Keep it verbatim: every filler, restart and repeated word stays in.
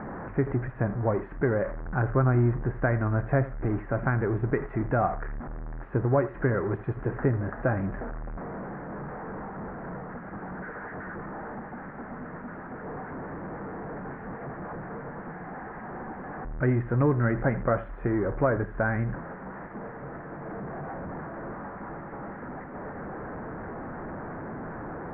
fifty percent white spirit, as when I used the stain on a test piece I found it was a bit too dark, so the white spirit was just to thin the stain. I used an ordinary paintbrush to apply the stain.